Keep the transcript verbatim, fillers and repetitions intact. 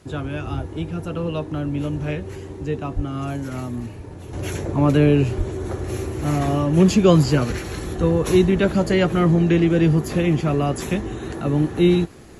যাবে। আর এই খাঁচাটা হলো আপনার মিলন ভাইয়ের, যেটা আপনার আমাদের মুন্সিগঞ্জ যাবে। তো এই দুইটা খাঁচাই আপনার হোম ডেলিভারি হচ্ছে ইনশাল্লাহ আজকে। এবং এই